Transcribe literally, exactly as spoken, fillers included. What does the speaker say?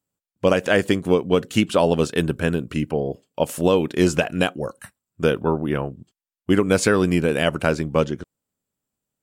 But I, I think what, what keeps all of us independent people afloat is that network that we're, you know, we don't necessarily need an advertising budget.